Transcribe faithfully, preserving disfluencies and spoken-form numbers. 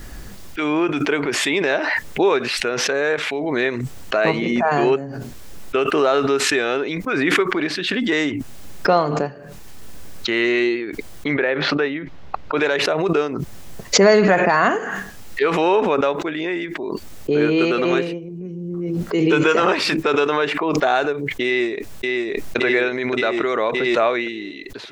Tudo tranquilo, sim, né? Pô, distância é fogo mesmo. Tá complicado. Aí do, do outro lado do oceano. Inclusive foi por isso que eu te liguei. Conta. Que em breve isso daí poderá estar mudando. Você vai vir pra cá? Eu vou, vou dar um pulinho aí, pô. E... Eu tô dando umas... Tô dando uma, tô dando uma escoltada, porque, porque eu tô querendo me mudar pra Europa e tal, e